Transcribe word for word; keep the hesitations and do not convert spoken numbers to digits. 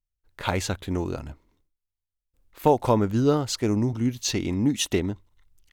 Kejserklenoderne. For at komme videre skal du nu lytte til en ny stemme.